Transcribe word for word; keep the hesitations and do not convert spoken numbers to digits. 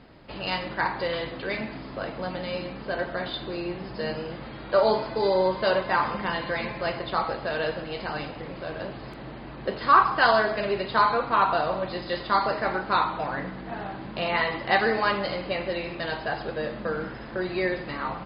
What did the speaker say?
handcrafted drinks like lemonades that are fresh squeezed, and the old school soda fountain kind of drinks like the chocolate sodas and the Italian cream sodas. The top seller is going to be the Choco Popo, which is just chocolate covered popcorn, and everyone in Kansas City has been obsessed with it for, for years now.